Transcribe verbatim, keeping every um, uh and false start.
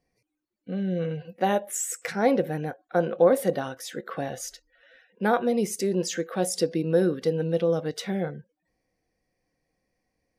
Hmm, that's kind of an unorthodox request. Not many students request to be moved in the middle of a term.